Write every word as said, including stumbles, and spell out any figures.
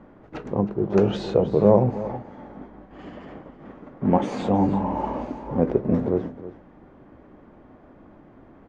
Компьютер собрал. Масон. Этот не возьмет.